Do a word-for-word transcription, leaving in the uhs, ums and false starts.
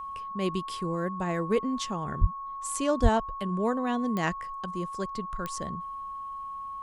may be cured by a written charm, sealed up and worn around the neck of the afflicted person.